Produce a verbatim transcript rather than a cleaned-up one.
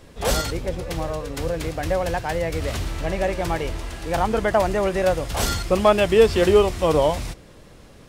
D K Shivakumar ಅವ್ರ ಊರಲ್ಲಿ ಬಂಡೆಗಳೆಲ್ಲ ಖಾಲಿಯಾಗಿದೆ, ಗಣಿಗಾರಿಕೆ ಮಾಡಿ ಈಗ ರಾಮದುರ್ಗ ಬೆಟ್ಟ ಒಂದೇ ಉಳಿದಿರೋದು. ಸನ್ಮಾನ್ಯ ಬಿ ಎಸ್ ಯಡಿಯೂರಪ್ಪನವರು